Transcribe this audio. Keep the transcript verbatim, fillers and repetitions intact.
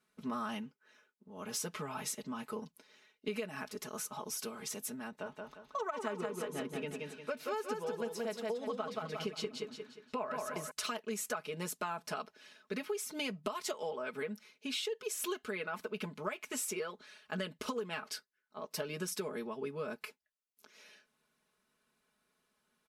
Mine. What a surprise, said Michael. You're going to have to tell us the whole story, said Samantha. All right, I will, said Nancy. But first of all, let's fetch all the butter from the kitchen. Boris is tightly stuck in this bathtub. But if we smear butter all over him, he should be slippery enough that we can break the seal and then pull him out. I'll tell you the story while we work.